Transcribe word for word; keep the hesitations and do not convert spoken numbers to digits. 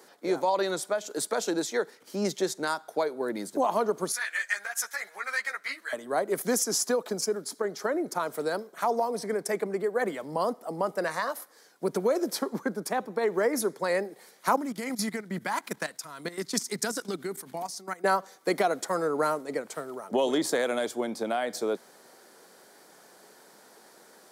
Eovaldi, and especially, especially this year, he's just not quite where he needs to well, be. Well, one hundred percent. And that's the thing. When are they going to be ready, right? If this is still considered spring training time for them, how long is it going to take them to get ready? A month? A month and a half? With the way the, with the Tampa Bay Rays are playing, how many games are you going to be back at that time? It just it doesn't look good for Boston right now. They got to turn it around. They got to turn it around. Well, at least they had a nice win tonight, so that.